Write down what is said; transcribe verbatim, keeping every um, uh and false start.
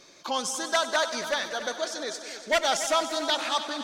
Consider that event. And the question is, what are something that happened